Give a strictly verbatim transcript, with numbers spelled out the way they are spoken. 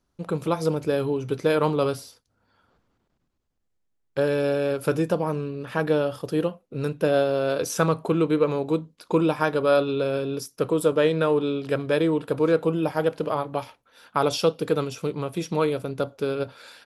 ممكن في لحظة ما تلاقيهوش، بتلاقي رملة بس. آه، فدي طبعا حاجة خطيرة ان انت السمك كله بيبقى موجود، كل حاجة بقى ال- الاستاكوزا باينة والجمبري والكابوريا، كل حاجة بتبقى على البحر، على الشط كده، مش ما فيش مية، فانت بت